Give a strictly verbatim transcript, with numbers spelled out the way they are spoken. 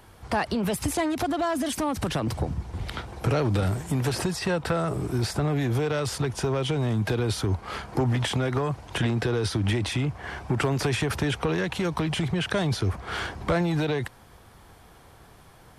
Ta inwestycja nie podobała zresztą od początku. Prawda. Inwestycja ta stanowi wyraz lekceważenia interesu publicznego, czyli interesu dzieci uczących się w tej szkole, jak i okolicznych mieszkańców. Pani dyrektor